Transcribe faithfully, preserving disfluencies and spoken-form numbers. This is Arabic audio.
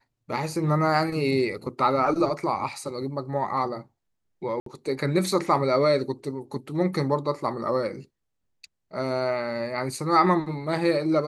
بحس ان انا يعني كنت على الاقل اطلع احسن واجيب مجموع اعلى. وكنت كان نفسي اطلع من الاوائل، كنت كنت ممكن برضه اطلع من الاوائل. آه يعني الثانويه العامه ما هي الا